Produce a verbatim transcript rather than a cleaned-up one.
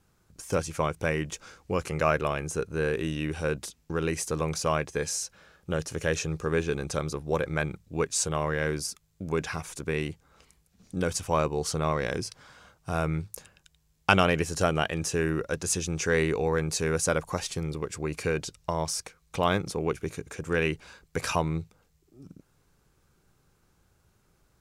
thirty-five page working guidelines that the E U had released alongside this notification provision in terms of what it meant, which scenarios would have to be notifiable scenarios. Um, and I needed to turn that into a decision tree or into a set of questions which we could ask clients, or which we could, could really become